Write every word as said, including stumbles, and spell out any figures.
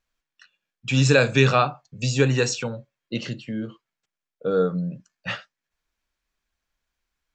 Utiliser la Vera, visualisation, écriture, euh,